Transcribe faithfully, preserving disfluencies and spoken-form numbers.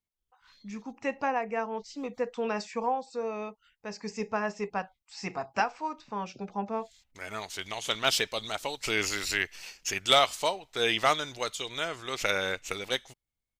Du coup, peut-être pas la garantie, mais peut-être ton assurance, euh, parce que c'est pas, c'est pas, c'est pas de ta faute. Enfin, je comprends pas. Mais non, c'est non seulement c'est pas de ma faute, c'est c'est c'est c'est de leur faute. Euh, Ils vendent une voiture neuve, là, ça ça devrait